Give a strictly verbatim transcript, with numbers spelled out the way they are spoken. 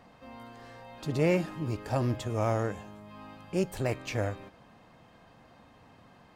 Today we come to our eighth lecture